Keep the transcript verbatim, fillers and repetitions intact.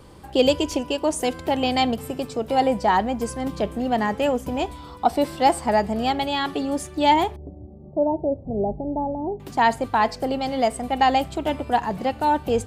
केले के छिलके को सिफ्ट कर लेना है मिक्सी के छोटे वाले जार में जिसमें हम चटनी बनाते हैं उसी में। और फिर फ्रेश हरा धनिया मैंने यहाँ पे यूज़ किया है। थोड़ा सा इसमें लहसुन डाला है, चार से पाँच कली मैंने लहसुन का डाला है, एक छोटा टुकड़ा अदरक का और टेस्ट